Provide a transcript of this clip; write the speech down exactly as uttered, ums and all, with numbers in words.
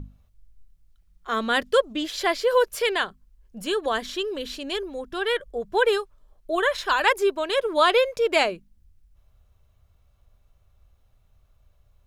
আমার তো বিশ্বাসই হচ্ছে না যে ওয়াশিং মেশিনের মোটরের ওপরেও ওরা সারা জীবনের ওয়ারেন্টি দেয়!